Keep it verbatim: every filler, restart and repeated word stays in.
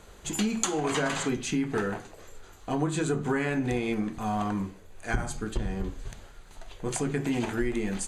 To Equal was actually cheaper, um, which is a brand name um, aspartame. Let's look at the ingredients.